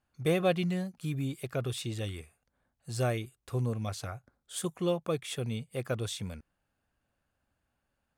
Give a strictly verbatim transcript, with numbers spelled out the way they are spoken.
बेबादिनो गिबि एकादशी जायो, जाय धनुरमासा शुक्ल पक्षनि एकादशीमोन।